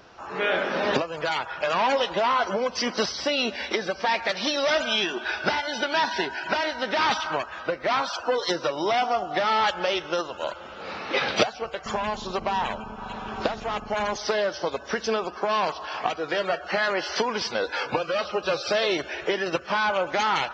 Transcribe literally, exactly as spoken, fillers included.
Amen. Loving God. And all that God wants you to see is the fact that He loves you. That is the message. That is the gospel. The gospel is the love of God made visible. That's what the cross is about. That's why Paul says, for the preaching of the cross are to them that perish foolishness, but to us which are saved, it is the power of God.